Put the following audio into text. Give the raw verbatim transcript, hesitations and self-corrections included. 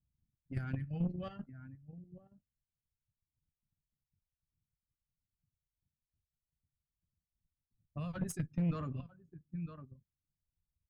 يعني هو يعني هو اه ليه ستين درجة اه ليه ستين درجة.